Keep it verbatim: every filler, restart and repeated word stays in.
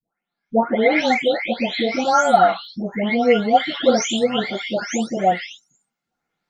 La previamente ejerció como abogado, defendiendo diversos colectivos del sector cultural.